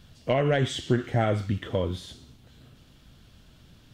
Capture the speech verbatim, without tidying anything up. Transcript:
I race sprint cars because